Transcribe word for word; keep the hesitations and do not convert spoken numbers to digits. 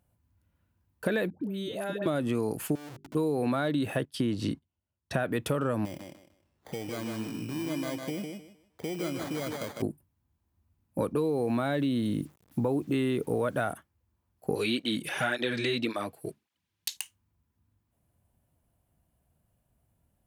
Kala ɓii adamajo fuu ɗo mari hakkeji taa ɓe torra mo, ko ngam dunga maako, ko ngam siyasaaku. O ɗo mari bawɗe o waɗa ko o yiɗi haa nder leydi maako.